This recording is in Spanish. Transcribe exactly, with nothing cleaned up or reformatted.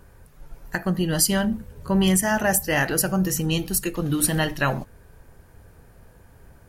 A continuación, comienza a rastrear los acontecimientos que conducen al trauma.